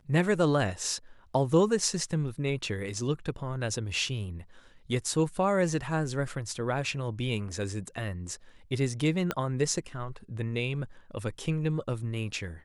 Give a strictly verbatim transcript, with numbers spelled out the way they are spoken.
Nevertheless, although this system of nature is looked upon as a machine, yet so far as it has reference to rational beings as its ends, it is given on this account the name of a kingdom of nature.